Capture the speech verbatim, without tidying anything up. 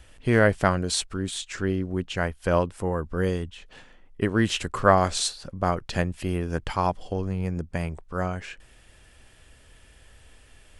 Here I found a spruce tree which I felled for a bridge. It reached across about ten feet at the top, holding in the bank brush.